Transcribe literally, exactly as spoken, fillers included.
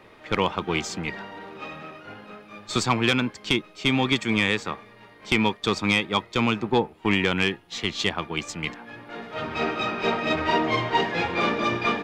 표로하고 있습니다. 수상훈련은 특히 팀워크가 중요해서 팀워크 조성에 역점을 두고 훈련을 실시하고 있습니다.